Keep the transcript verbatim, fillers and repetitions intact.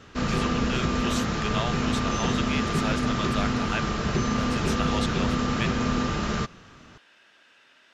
diese Hunde wussten genau, wo es nach Hause geht. Das heißt, wenn man sagt, daheim, dann sind sie nach Hause gelaufen.